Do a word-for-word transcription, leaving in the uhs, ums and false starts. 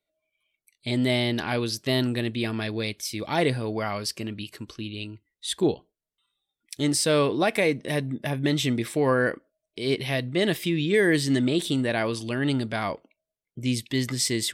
And then I was then going to be on my way to Idaho, where I was going to be completing school. And so, like I had have mentioned before, it had been a few years in the making that I was learning about these businesses